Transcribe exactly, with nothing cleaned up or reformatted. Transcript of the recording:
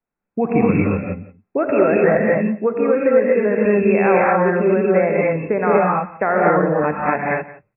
Wookiee Listen. Wookiee Listen. Wookiee Listen is the Movie Hour Wookiee Listen spin-off Star Wars podcast.